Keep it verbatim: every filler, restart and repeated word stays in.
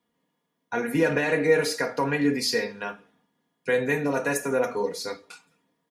Al via Berger scattò meglio di Senna, prendendo la testa della corsa.